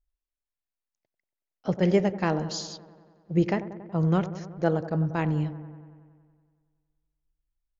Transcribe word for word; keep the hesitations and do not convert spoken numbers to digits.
El taller de Cales, ubicat al nord de la Campània.